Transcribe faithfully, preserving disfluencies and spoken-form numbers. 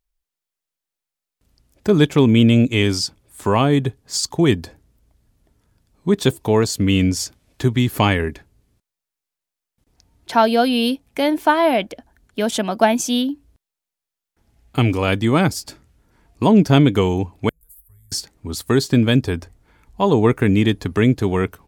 The literal meaning is fried squid, which of course means to be fired. 炒鱿鱼跟 fired 有什么关系? I'm glad you asked. Long time ago, when the phrase was first invented, all a worker needed to bring to work